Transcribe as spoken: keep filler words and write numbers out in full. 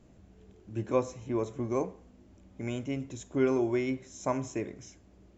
because he was frugal he maintained to squirrel away some savings